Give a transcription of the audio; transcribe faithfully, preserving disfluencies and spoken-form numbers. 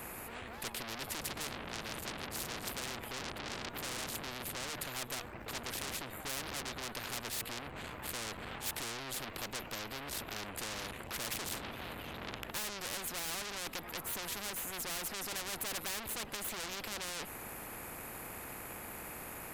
the community today, and I think it's, it's very important for us moving forward to have that conversation. When are we going to have a scheme for schools and public buildings and uh, creches? And as well, you know, like it, it's social houses as well. I suppose whenever it's at events like this here, you kind of